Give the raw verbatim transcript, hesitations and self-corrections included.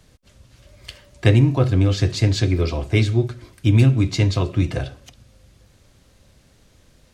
Tenim quatre mil set-cents seguidors al Facebook i mil vuit-cents al Twitter.